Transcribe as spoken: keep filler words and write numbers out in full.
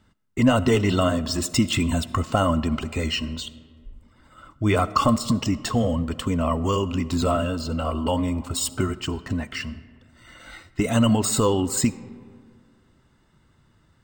In our daily lives, this teaching has profound implications. We are constantly torn between our worldly desires and our longing for spiritual connection. The animal soul seeks